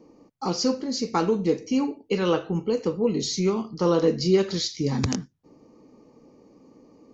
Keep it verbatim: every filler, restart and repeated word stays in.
El seu principal objectiu era la completa abolició de l'heretgia cristiana.